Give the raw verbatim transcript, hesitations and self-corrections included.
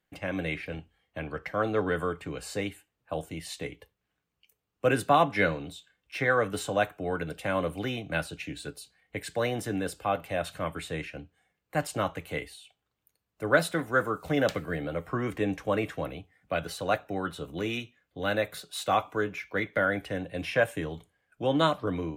contamination and return the river to a safe, healthy state. But as Bob Jones, chair of the Select Board in the town of Lee, Massachusetts, explains in this podcast conversation, that's not the case. The Rest of River Cleanup Agreement approved in twenty twenty by the Select Boards of Lee, Lenox, Stockbridge, Great Barrington, and Sheffield will not remove